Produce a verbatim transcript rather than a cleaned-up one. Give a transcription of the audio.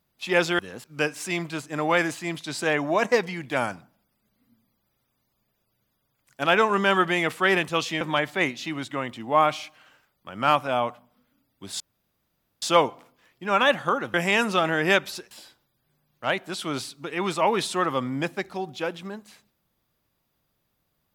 She has her this that seemed to, in a way that seems to say, "What have you done?" And I don't remember being afraid until she knew my fate. She was going to wash my mouth out with soap. You know, and I'd heard of her hands on her hips, right? This was, but it was always sort of a mythical judgment.